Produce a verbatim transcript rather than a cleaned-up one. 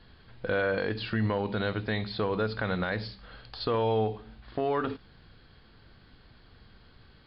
uh, it's remote and everything, so that's kind of nice. So for the